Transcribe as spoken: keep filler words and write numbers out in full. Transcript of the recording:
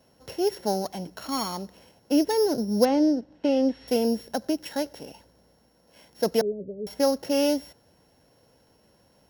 peaceful and calm even when things seem a bit tricky. So beloved Phil Keys,